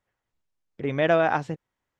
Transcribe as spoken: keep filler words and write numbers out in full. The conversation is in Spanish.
Primero haces